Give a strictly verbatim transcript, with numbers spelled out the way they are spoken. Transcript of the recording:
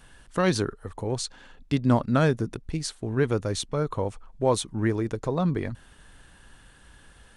Fraser, of course, did not know that the peaceful river they spoke of was really the Columbia.